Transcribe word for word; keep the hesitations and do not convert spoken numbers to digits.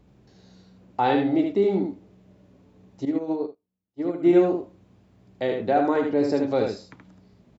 I'm meeting Theo Theodile at Damai Crescent first